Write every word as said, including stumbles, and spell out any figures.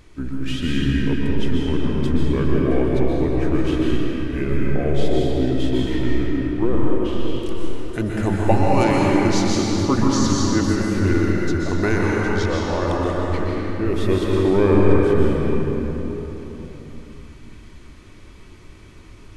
We receive up to two hundred two megawatts of electricity and also the associated revs. And combined, this is a pretty significant amount, is that right? Yes, that's correct.